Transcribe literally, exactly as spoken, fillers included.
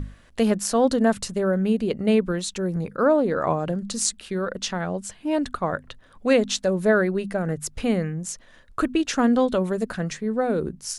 They had sold enough to their immediate neighbors during the earlier autumn to secure a child's handcart, which, though very weak on its pins, could be trundled over the country roads.